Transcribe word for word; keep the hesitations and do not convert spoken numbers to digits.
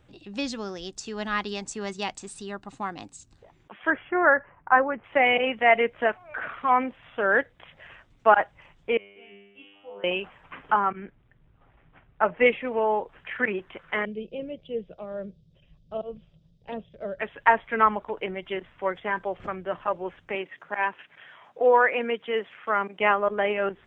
visually to an audience who has yet to see your performance? For sure, I would say that it's a concert, but it's equally um, a visual treat, and the images are of ast- or astronomical images, for example, from the Hubble spacecraft, or images from Galileo's